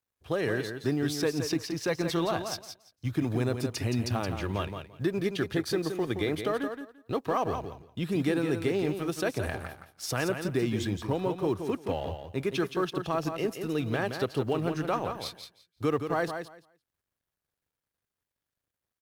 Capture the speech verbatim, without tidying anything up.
players, then you're set in sixty seconds or less. You can win up to ten times your money. Didn't get your picks in before the game started? No problem. You can get in the game for the second half. Sign up today using promo code FOOTBALL and get your first deposit instantly matched up to one hundred dollars. Go to Prize